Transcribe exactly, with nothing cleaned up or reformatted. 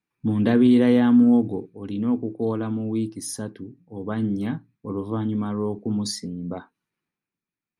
Mu ndabirira ya muwogo olina okukoola mu wiiki ssatu oba nnya oluvannyuma lw'okumusimba.